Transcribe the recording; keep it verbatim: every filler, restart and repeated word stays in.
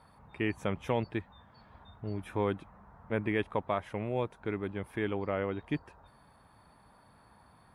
két szem csonti, úgyhogy eddig egy kapásom volt, körülbelül egy fél órája vagyok itt.